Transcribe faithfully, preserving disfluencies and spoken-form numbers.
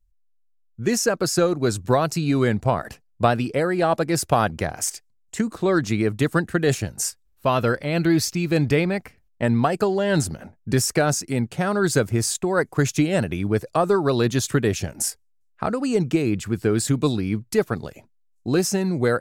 This episode was brought to you in part by the Areopagus Podcast, two clergy of different traditions, Father Andrew Stephen Damick and Michael Landsman, discuss encounters of historic Christianity with other religious traditions. How do we engage with those who believe differently? Listen wherever